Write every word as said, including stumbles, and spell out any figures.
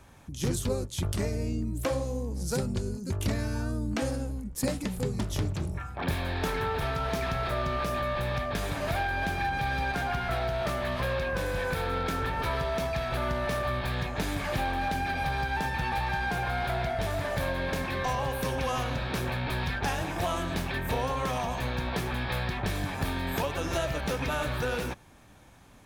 Just what you came for is under the counter. Take it for your children. All for one and one for all. For the love of the mother.